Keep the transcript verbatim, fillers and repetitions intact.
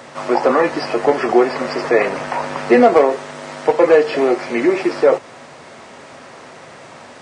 вы становитесь в таком же горестном состоянии. И наоборот, попадает человек смеющийся,